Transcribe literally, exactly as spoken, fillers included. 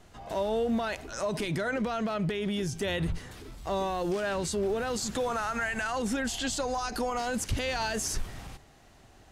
Oh my. Okay, Garten Bonbon Baby is dead. Uh, what else? What else is going on right now? There's just a lot going on. It's chaos.